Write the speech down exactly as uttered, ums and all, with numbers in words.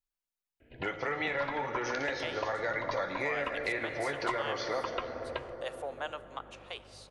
Le premier amour de jeunesse de Margarita Aliguer et le poète Lanoslav. Therefore, men of much haste.